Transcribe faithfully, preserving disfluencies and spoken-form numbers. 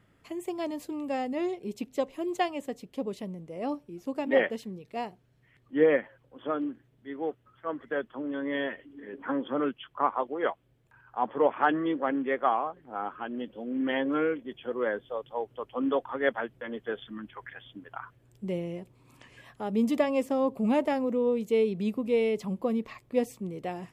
탄생하는 순간을 직접 현장에서 지켜보셨는데요. 이 소감이 네. 어떠십니까? 예, 우선 미국 트럼프 대통령의 당선을 축하하고요. 앞으로 한미 관계가 한미 동맹을 기초로 해서 더욱더 돈독하게 발전이 됐으면 좋겠습니다. 네, 민주당에서 공화당으로 이제 미국의 정권이 바뀌었습니다.